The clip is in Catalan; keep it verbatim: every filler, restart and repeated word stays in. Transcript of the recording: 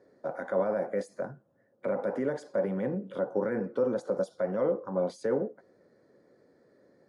Acabada aquesta, repetí l'experiment recorrent tot l'estat espanyol amb el seu